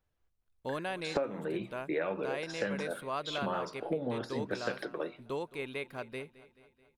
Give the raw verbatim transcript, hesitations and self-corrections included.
ਉਹਨਾਂ ਨੇ juice Suddenly, ਦਿੱਤਾ, the elder at ਤਾਏ the ਨੇ ਬੜੇ center ਸਵਾਦ ਲਾ ਲਾ smiled ਕੇ ਪੀਤੇ almost ਦੋ ਗਿਲਾਸ, imperceptibly. ਦੋ ਕੇਲੇ ਖਾਧੇ.